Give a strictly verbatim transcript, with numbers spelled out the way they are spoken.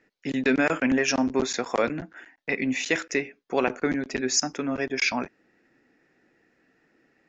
Il demeure une légende beauceronne et une fierté pour la communauté de Saint-Honoré-de-Champleys.